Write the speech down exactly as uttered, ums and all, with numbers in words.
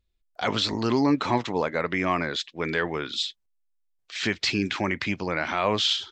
I was a little uncomfortable, I got to be honest, when there was fifteen, twenty people in a house